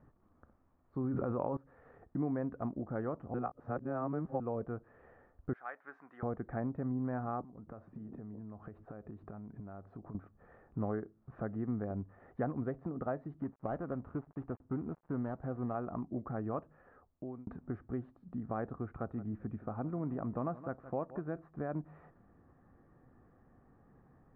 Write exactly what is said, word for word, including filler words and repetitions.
So sieht es also aus im Moment am U K J. Leute Bescheid wissen, die heute keinen Termin mehr haben und dass die Termine noch rechtzeitig dann in naher Zukunft neu vergeben werden. Jan, um sechzehn Uhr dreißig geht es weiter, dann trifft sich das Bündnis für mehr Personal am U K J und bespricht die weitere Strategie für die Verhandlungen, die am Donnerstag fortgesetzt werden.